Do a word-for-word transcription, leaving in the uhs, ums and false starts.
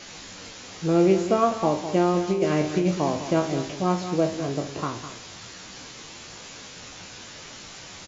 Marrison Hotel V I P Hotel and Tuas West Underpass.